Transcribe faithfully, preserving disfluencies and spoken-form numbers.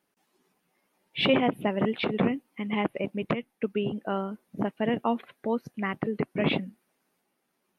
She has several children and has admitted to being a sufferer of postnatal depression.